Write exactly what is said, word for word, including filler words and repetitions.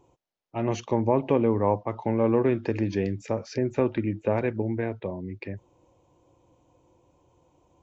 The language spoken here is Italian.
Hanno sconvolto l'Europa con la loro intelligenza senza utilizzare bombe atomiche.